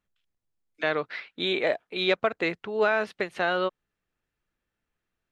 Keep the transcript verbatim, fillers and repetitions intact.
Claro. Y, eh, y aparte, ¿tú has pensado